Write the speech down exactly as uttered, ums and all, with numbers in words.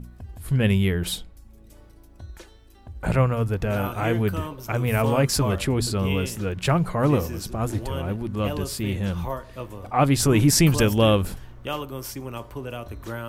for many years. I don't know that uh, I would. I mean, I like some of the choices on the list. The Giancarlo Esposito, I would love to see him. Obviously, he seems to love. Y'all are gonna see when I pull it out the ground.